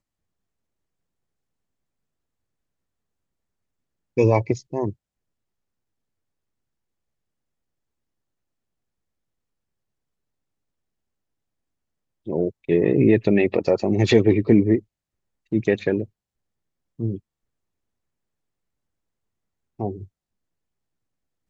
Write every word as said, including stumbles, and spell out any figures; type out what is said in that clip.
Kazakhstan. Okay, ये तो नहीं पता था मुझे बिल्कुल भी। ठीक है, चलो। हम्म। हाँ।